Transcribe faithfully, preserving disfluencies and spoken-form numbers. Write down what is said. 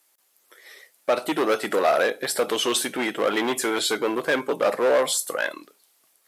Partito da titolare, è stato sostituito all'inizio del secondo tempo da Roar Strand.